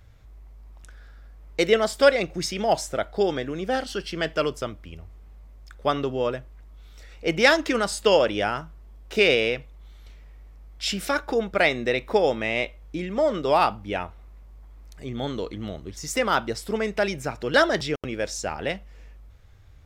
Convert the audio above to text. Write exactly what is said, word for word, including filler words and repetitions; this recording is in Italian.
Ed è una storia in cui si mostra come l'universo ci metta lo zampino, quando vuole. Ed è anche una storia che ci fa comprendere come il mondo abbia, il mondo, il mondo, il sistema abbia strumentalizzato la magia universale